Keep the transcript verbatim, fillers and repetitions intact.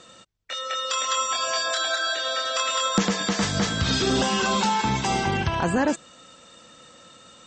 А зараз